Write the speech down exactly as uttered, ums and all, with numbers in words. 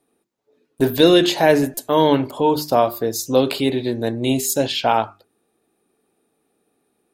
The village has its own post office located in the Nisa Shop.